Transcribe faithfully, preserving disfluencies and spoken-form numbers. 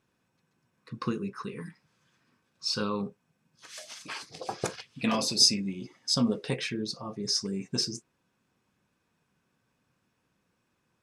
completely clear. So you can also see the some of the pictures. Obviously, this is